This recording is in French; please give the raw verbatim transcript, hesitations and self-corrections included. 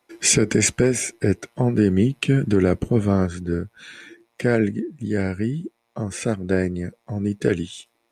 Cette espèce est endémique de la province de Cagliari en Sardaigne en Italie.